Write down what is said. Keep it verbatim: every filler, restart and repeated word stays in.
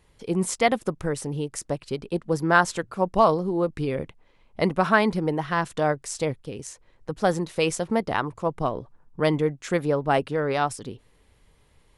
Instead of the person he expected, it was Master Cropole who appeared, and behind him in the half-dark staircase, the pleasant face of Madame Cropole, rendered trivial by curiosity.